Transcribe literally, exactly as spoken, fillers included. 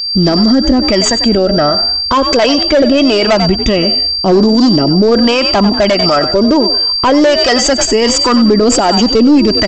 ನಮ್ಮ ಹತ್ರ ಕೆಲ್ಸಕ್ಕಿರೋರ್ನ ಆ ಕ್ಲೈಂಟ್ ಕೆಳಗೆ ನೇರವಾಗಿ ಬಿಟ್ರೆ ಅವರು ನಮ್ಮೋರ್ನೇ ತಮ್ಮ ಕಡೆಗೆ ಮಾಡ್ಕೊಂಡು ಅಲ್ಲೇ ಕೆಲ್ಸಕ್ಕೆ ಸೇರ್ಸ್ಕೊಂಡ್ ಬಿಡೋ ಸಾಧ್ಯತೆನೂ ಇರುತ್ತೆ.